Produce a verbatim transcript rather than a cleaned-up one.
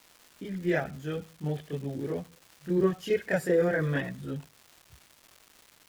Il viaggio, molto duro, durò circa sei ore e mezzo.